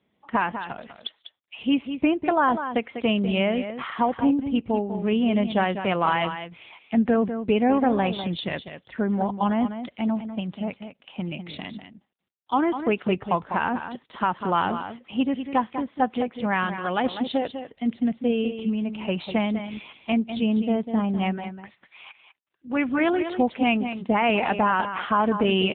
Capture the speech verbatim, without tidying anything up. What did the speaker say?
podcast host. He's spent the last sixteen years helping people re-energize their lives and build better relationships through more honest and authentic connection. On his weekly podcast, Tough Love, he discusses subjects around relationships, intimacy, communication, and gender dynamics. We're really talking today about how to be